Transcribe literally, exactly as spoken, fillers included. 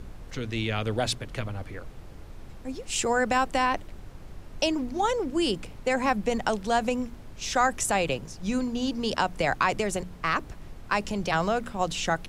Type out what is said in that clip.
after the, uh, the respite coming up here. Are you sure about that? In one week, there have been eleven shark sightings. You need me up there. I, there's an app I can download called Shark